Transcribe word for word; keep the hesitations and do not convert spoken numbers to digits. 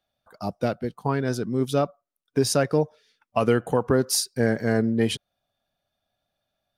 up that Bitcoin as it moves up this cycle. Other corporates and, and nations